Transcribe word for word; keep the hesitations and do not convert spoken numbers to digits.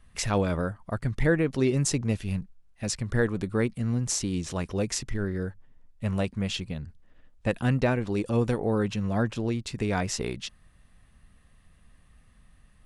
however, are comparatively insignificant as compared with the great inland seas like Lake Superior and Lake Michigan, that undoubtedly owe their origin largely to the Ice Age.